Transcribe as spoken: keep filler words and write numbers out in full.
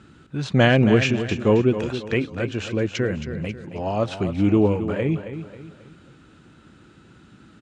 This man wishes to go to the state legislature and make laws for you to obey?